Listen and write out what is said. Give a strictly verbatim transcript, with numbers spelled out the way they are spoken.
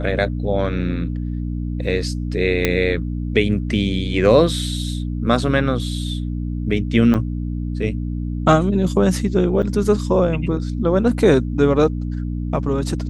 carrera con este veintidós, más o menos veintiuno, sí. Ah, mira, jovencito, igual tú estás joven, pues lo bueno es que de verdad aprovecha tu